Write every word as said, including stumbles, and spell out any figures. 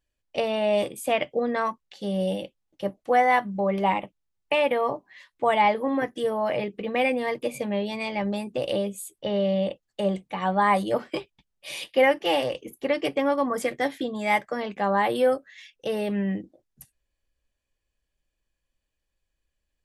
eh, ser uno que, que pueda volar, pero por algún motivo el primer animal que se me viene a la mente es eh, el caballo. Creo que, creo que tengo como cierta afinidad con el caballo. em,